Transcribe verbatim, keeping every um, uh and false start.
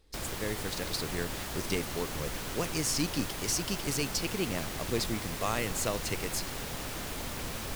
It's the very first episode here with Dave Portnoy. What is SeatGeek? SeatGeek is a ticketing app, a place where you can buy and sell tickets